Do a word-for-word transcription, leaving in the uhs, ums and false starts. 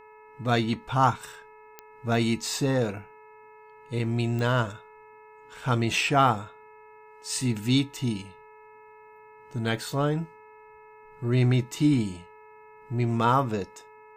ויפח, וייצר, אמינה, חמישה, ציוויתי. The next line, רימיתי, ממוות,